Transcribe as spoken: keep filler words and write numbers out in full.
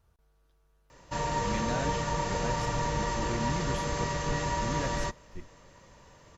Le ménage, du reste, ne pouvait ni le supporter, ni l'accepter.